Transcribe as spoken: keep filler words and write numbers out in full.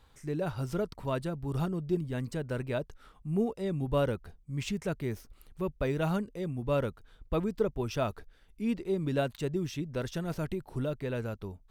असलेल्या हजरत ख्वाजा बुऱ्हानोद्दीन यांच्या दर्ग्यात मुँ ए मुबारक मिशीचा केस व पैराहन ए मुबारक पवित्र पोशाख ईद ए मिलादच्या दिवशी दर्शनासाठी खुला केला जातो.